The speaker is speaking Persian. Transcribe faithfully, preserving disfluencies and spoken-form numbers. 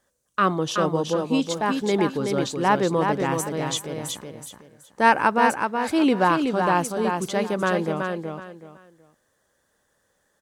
اما شابابا هیچ وقت نمیگذاشت لب ما به دستهایش برسد. در عوض خیلی وقتها دستهای کوچک من را